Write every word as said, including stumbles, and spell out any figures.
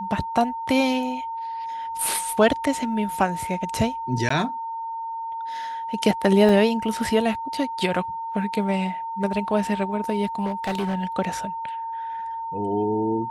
bastante fuertes en mi infancia, ¿cachai? ¿Ya? Y que hasta el día de hoy, incluso si yo las escucho, lloro, porque me, me traen como ese recuerdo y es como cálido en el corazón. Oh,